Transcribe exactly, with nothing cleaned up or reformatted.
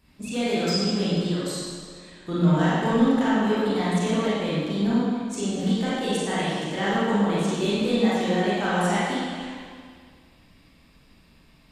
de dos mil veintidós. Un hogar con un cambio financiero repentino significa que está registrado como residente en la ciudad de Kawasaki